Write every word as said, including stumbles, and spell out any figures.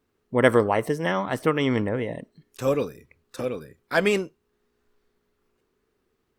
whatever life is now? I still don't even know yet. Totally. Totally. I mean,